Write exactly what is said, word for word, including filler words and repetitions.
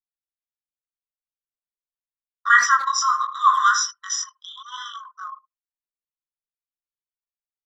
Mas está usando como? Assim, é seguindo?